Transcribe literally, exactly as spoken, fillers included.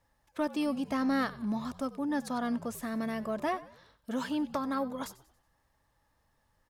प्रतियोगितामा महत्त्वपूर्ण चरणको सामना गर्दा रहिम तनाउग्रस्त